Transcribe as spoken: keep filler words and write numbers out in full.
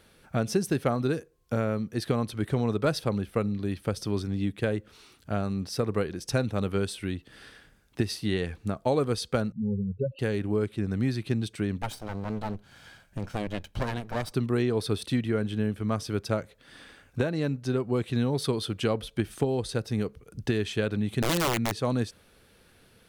And since they founded it, um, it's gone on to become one of the best family-friendly festivals in the U K and celebrated its tenth anniversary this year. Now, Oliver spent more than a decade working in the music industry in Bristol and London, included playing at Glastonbury, also studio engineering for Massive Attack. Then he ended up working in all sorts of jobs before setting up Dear Shed, and you can hear in this honest